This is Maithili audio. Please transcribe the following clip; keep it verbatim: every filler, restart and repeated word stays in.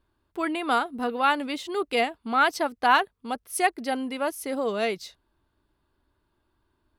पूर्णिमा भगवान विष्णुकेँ माछ अवतार मत्स्यक जन्मदिवस सेहो अछि।